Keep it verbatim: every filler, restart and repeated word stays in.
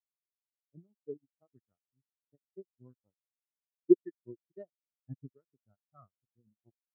and they'll show you coverage options that fit your budget. Get your quote today at progressive dot com to pay